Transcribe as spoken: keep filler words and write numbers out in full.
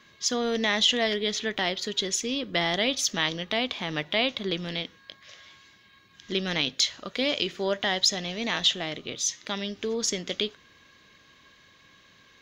So natural అగ్రిగేట్స్లో types వచ్చేసి బ్యారైట్స్, magnetite, haematite, లిమోనే limonite. Okay, ఈ four types అనేవి natural aggregates. Coming to synthetic